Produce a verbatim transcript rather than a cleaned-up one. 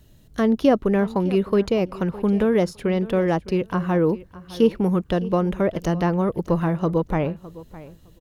আনকি আপোনাৰ সঙ্গীৰ সৈতে এখন সুন্দৰ ৰেষ্টুৰেণ্টৰ ৰাতিৰ আহাৰো শেষ মুহূৰ্তত বন্ধৰ এটা ডাঙৰ উপহাৰ হ'ব পাৰে।